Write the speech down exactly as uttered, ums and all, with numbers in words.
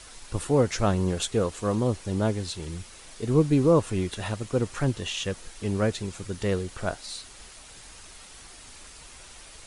Before trying your skill for a monthly magazine, it would be well for you to have a good apprenticeship in writing for the daily press.